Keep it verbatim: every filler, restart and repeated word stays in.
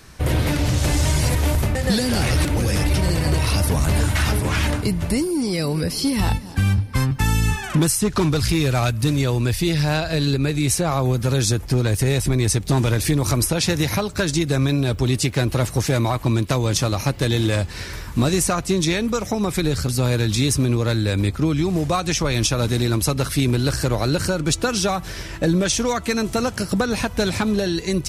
لا نعرف ولكننا نبحث عنها. الدنيا وما فيها. مسيكم بالخير على الدنيا وما فيها. المذي ساعة ودرجة الثلاثاء ثمانية سبتمبر ألفين وخمسة عشر. هذه حلقة جديدة من بوليتيكا نترافقوا فيها معكم من توا إن شاء الله حتى للماضي ساعتين جايين برحومة في الآخر. زهير الجيس من وراء الميكرو اليوم، وبعد شوية إن شاء الله دليل مصدق فيه من الآخر وعلى الآخر باش ترجع المشروع. كان انطلق قبل حتى الحملة الانتخابية